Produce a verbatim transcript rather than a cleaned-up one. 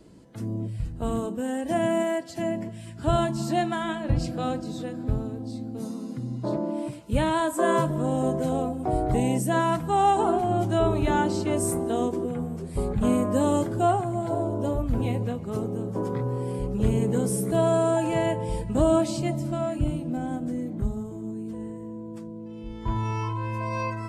Obereczek, chodźże Maryś, chodźże, chodź, chodź. Ja za wodą, ty za wodą, ja się z tobą nie dogodą, nie dogodą, nie dostoję, bo się twojej mamy boję.